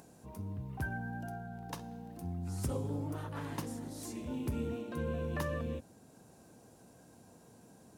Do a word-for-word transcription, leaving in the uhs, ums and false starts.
So my eyes can see.